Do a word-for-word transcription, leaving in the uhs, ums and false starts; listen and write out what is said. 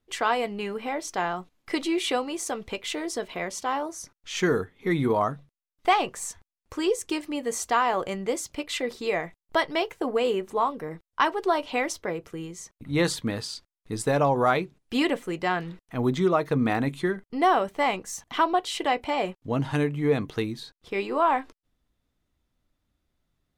try a new hairstyle. Could you show me some pictures of hairstyles? Sure, here you are. Thanks. Please give me the style in this picture here, but make the wave longer. I would like hairspray, please. Yes, miss. Is that all right? Beautifully done. And would you like a manicure? No, thanks. How much should I pay? one hundred yuan, please. Here you are.